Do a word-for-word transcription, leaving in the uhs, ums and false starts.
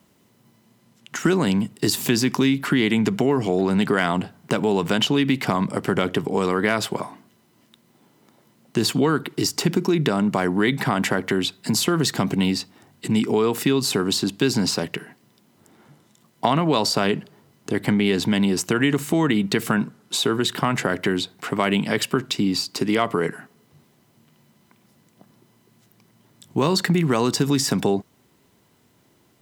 Drilling is physically creating the borehole in the ground that will eventually become a productive oil or gas well. This work is typically done by rig contractors and service companies in the oil field services business sector. On a well site, there can be as many as thirty to forty different service contractors providing expertise to the operator. Wells can be relatively simple